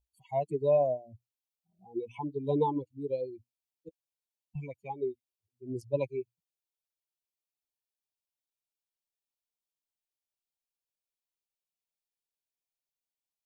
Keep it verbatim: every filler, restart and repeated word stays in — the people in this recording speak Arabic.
في حياتي ده يعني الحمد لله نعمة كبيرة أوي. أهلك يعني بالنسبة لك إيه؟